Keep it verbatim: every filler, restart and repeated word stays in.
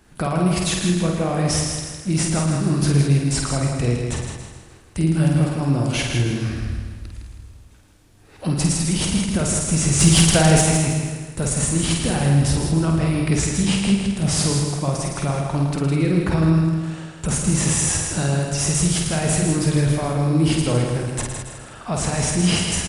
gar nicht spürbar da ist, ist dann unsere Lebensqualität. Dem einfach mal nachspüren. Und es ist wichtig, dass diese Sichtweise, dass es nicht ein so unabhängiges Ich gibt, das so quasi klar kontrollieren kann, dass dieses, äh, diese Sichtweise unsere Erfahrung nicht leugnet. Das heißt nicht,